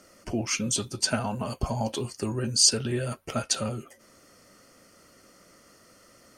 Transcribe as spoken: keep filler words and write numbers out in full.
Portions of the town are part of the Rensselaer Plateau.